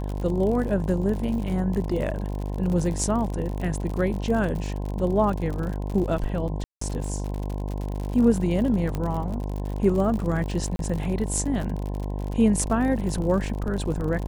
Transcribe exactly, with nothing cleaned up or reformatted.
the Lord of the living and the dead, and was exalted as the great judge, the lawgiver who upheld justice. He was the enemy of wrong. He loved righteousness and hated sin. He inspired his worshippers with a